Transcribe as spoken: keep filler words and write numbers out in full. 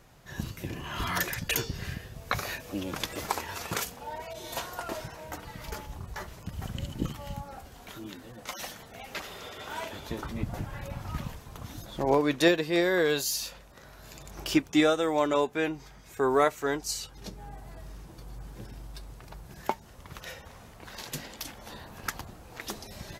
It's getting harder to get together. So what we did here is keep the other one open for reference.